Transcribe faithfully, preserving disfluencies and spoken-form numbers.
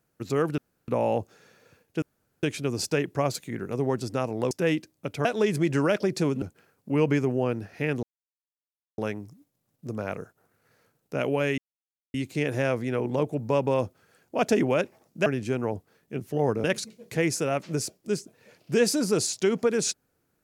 reserved at all to the jurisdiction of the state prosecutor. In other words, it's not a local state attorney. That leads me directly to will be the one handling the matter. That way, you can't have, you know, local Bubba. Well, I tell you what, the Attorney General in Florida. Next case that I've this this this is the stupidest